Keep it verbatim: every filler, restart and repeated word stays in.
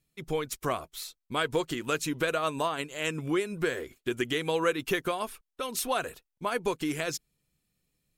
Points props. MyBookie lets you bet online and win big. Did the game already kick off? Don't sweat it. MyBookie has